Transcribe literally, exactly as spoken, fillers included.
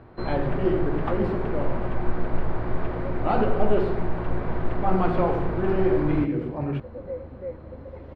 as being the grace of God. I just, I just find myself really in need of understanding.